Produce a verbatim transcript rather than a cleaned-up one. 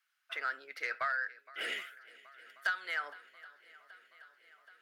watching on YouTube, our thumbnail